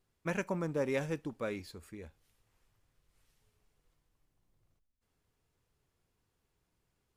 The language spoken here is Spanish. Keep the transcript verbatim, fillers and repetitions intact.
me recomendarías de tu país, Sofía?